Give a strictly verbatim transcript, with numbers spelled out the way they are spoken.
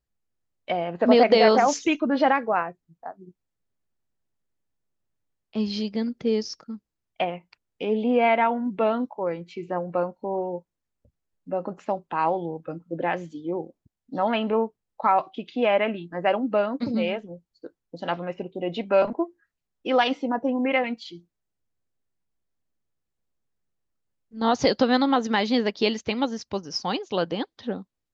É, você Meu consegue ver até o Deus, pico do Jaraguá, assim, sabe? é gigantesco. É. Ele era um banco antes, é um banco, Banco de São Paulo, Banco do Brasil. Não lembro qual que que era ali, mas era um banco Uhum. mesmo. Funcionava uma estrutura de banco. E lá em cima tem um mirante. Nossa, eu tô vendo umas imagens aqui, eles têm umas exposições lá dentro?